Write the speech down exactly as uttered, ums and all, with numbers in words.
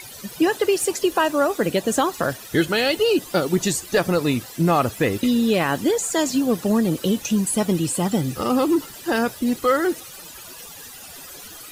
You have to be sixty-five or over to get this offer. Here's my I D, uh, which is definitely not a fake. Yeah, this says you were born in eighteen seventy-seven. Um, happy birthday.